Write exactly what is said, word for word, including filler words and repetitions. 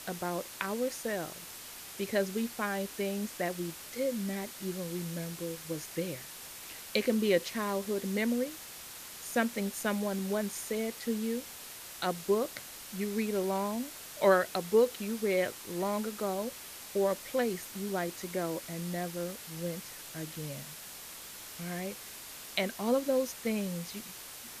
about ourselves because we find things that we did not even remember was there. It can be a childhood memory, something someone once said to you, a book you read along, or a book you read long ago, or a place you like to go and never went again. All right? And all of those things, you,